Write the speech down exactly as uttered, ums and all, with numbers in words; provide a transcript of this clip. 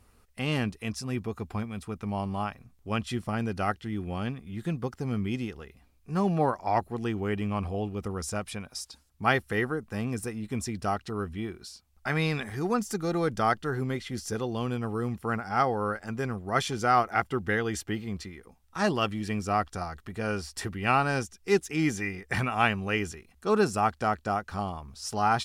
And instantly book appointments with them online. Once you find the doctor you want, you can book them immediately. No more awkwardly waiting on hold with a receptionist. My favorite thing is that you can see doctor reviews. I mean, who wants to go to a doctor who makes you sit alone in a room for an hour and then rushes out after barely speaking to you? I love using ZocDoc because, to be honest, it's easy and I'm lazy. Go to ZocDoc.com slash